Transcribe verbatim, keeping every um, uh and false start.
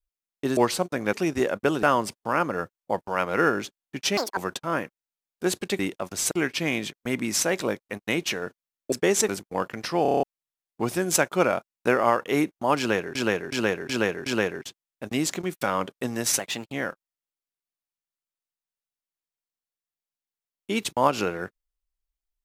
It is or something that the ability sounds parameter or parameters to change over time. This particularity of a cellular change may be cyclic in nature, or basically is more control. Within Sakura, there are eight modulators, modulators, modulators, modulators, modulators, and these can be found in this section here. Each modulator